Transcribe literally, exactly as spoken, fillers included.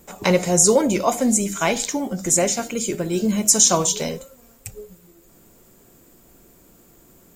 Eine Person, die offensiv Reichtum und gesellschaftliche Überlegenheit zur Schau stellt.